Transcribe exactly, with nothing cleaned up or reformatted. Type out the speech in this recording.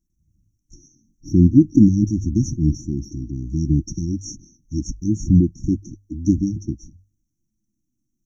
Von gut geleitete Besserungsvorschläge werden teils als aufmüpfig gewertet.